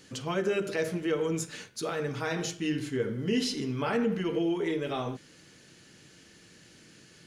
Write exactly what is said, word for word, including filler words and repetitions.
Und heute treffen wir uns zu einem Heimspiel für mich in meinem Büro in Raum